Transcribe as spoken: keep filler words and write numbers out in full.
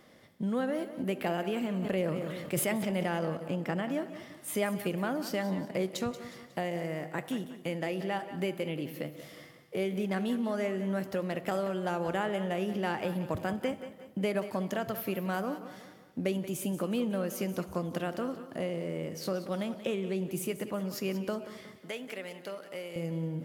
Nueve de cada diez empleos que se han generado en Canarias se han firmado, se han hecho eh, aquí, en la isla de Tenerife. El dinamismo de nuestro mercado laboral en la isla es importante. De los contratos firmados, veinticinco mil novecientos contratos eh, suponen el veintisiete por ciento de incremento en